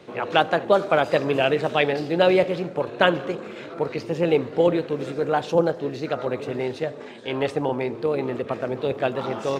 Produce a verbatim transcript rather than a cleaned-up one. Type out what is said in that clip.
La plata actual para terminar esa pavimentación de una vía que es importante porque este es el emporio turístico, es la zona turística por excelencia en este momento en el departamento de Caldas y en todo.